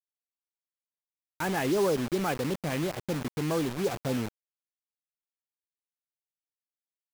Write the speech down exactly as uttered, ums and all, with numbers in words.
ana yawan rigima da mutane akan bikin Maulidi a Kano.